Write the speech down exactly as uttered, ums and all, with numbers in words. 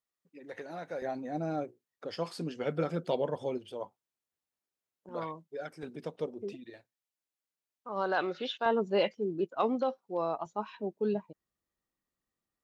لكن أنا ك يعني أنا كشخص مش باحب الأكل بتاع برّه خالص بصراحة. باحب آه. أكل البيت أكتر بكتير يعني. آه، لأ ما فيش فعلًا زي أكل البيت، أنضف وأصح وكل حاجة.